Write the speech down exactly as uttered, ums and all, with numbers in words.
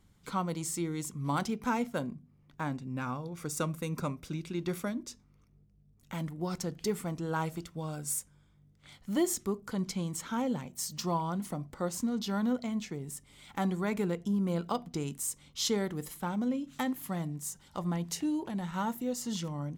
comedy series Monty Python, and now for something completely different? And what a different life it was. This book contains highlights drawn from personal journal entries and regular email updates shared with family and friends of my two and a half year sojourn